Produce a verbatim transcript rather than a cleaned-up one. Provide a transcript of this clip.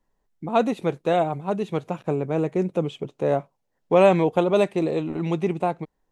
محدش مرتاح، محدش مرتاح، خلي بالك انت مش مرتاح، ولا وخلي بالك ال- ال- المدير بتاعك.